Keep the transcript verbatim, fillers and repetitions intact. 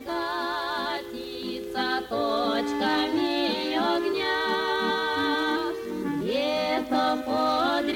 Катится точками огня, где-то под